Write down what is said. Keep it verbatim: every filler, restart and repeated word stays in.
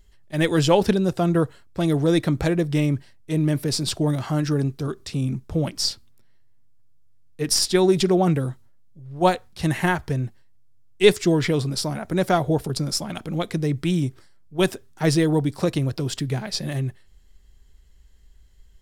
And it resulted in the Thunder playing a really competitive game in Memphis and scoring one hundred thirteen points. It still leads you to wonder what can happen if George Hill's in this lineup and if Al Horford's in this lineup, and what could they be with Isaiah Roby clicking with those two guys. And, and